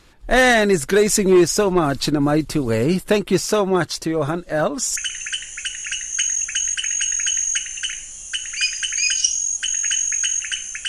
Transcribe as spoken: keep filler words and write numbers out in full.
And it's gracing you so much in a mighty way. Thank you so much to Johan Els.